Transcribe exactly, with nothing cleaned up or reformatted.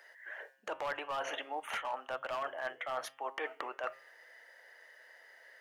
The body was removed from the ground and transported to the